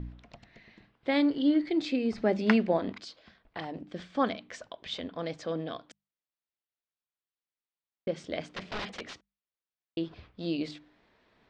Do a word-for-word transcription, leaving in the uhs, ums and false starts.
then you can choose whether you want um, the phonics option on it or not. This list, the phonetics used